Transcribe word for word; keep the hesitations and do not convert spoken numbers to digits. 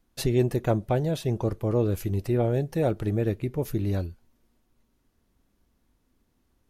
La siguiente campaña se incorporó definitivamente al primer equipo filial.